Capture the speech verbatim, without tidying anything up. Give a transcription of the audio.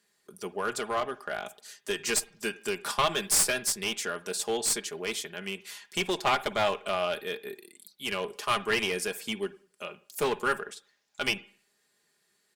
the words of Robert Kraft, the just the, the common sense nature of this whole situation. I mean, people talk about uh, you know, Tom Brady as if he were uh, Phillip Rivers. I mean,